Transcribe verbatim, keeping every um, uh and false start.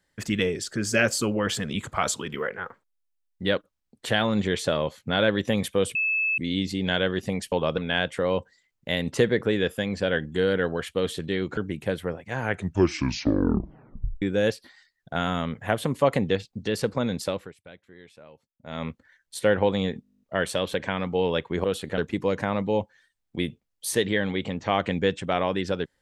fifty days, because that's the worst thing that you could possibly do right now. Yep. Challenge yourself. Not everything's supposed to be easy. Not everything's supposed to be natural. And typically the things that are good or we're supposed to do because we're like, ah, I can push this or do this. Um, have some fucking dis- discipline and self-respect for yourself. Um, start holding ourselves accountable like we host other people accountable. We sit here and we can talk and bitch about all these other